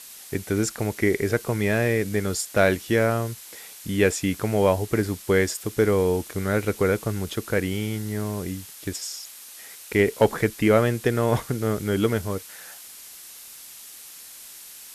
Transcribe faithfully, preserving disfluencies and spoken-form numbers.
Entonces como que esa comida de, de nostalgia y así como bajo presupuesto, pero que uno la recuerda con mucho cariño y que es que objetivamente no, no, no es lo mejor.